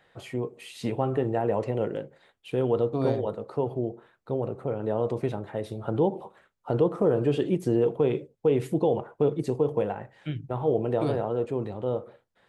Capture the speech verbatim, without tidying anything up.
需喜欢跟人家聊天的人，所以我的跟对，我的客户跟我的客人聊的都非常开心。很多很多客人就是一直会会复购嘛，会一直会回来，嗯，然后我们聊着对，聊着就聊的